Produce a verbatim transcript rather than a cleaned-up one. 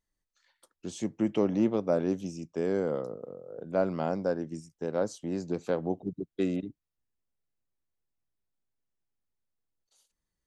Je suis plutôt libre d'aller visiter euh, l'Allemagne, d'aller visiter la Suisse, de faire beaucoup de pays.